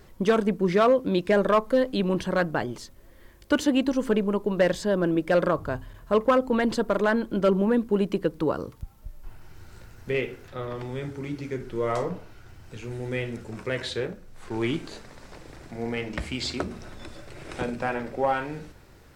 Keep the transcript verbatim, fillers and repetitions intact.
Jordi Pujol, Miquel Roca i Montserrat Valls. Tot seguit us oferim una conversa amb en Miquel Roca, el qual comença parlant del moment polític actual. Bé, el moment polític actual és un moment complex, fluid, un moment difícil, en tant en quant